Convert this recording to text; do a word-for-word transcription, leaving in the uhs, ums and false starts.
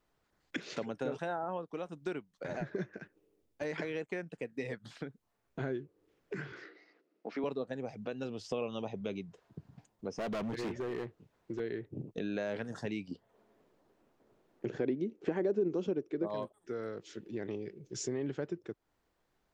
طب ما انت لا. تتخيل على القهوه كلها تتضرب. اي حاجه غير كده انت كداب. ايوه. وفي برضه اغاني بحبها الناس بتستغرب ان انا بحبها جدا، بس انا بموت فيها. زي ايه؟ زي ايه؟ الاغاني الخليجي. الخليجي في حاجات انتشرت كده، كانت في يعني السنين اللي فاتت كانت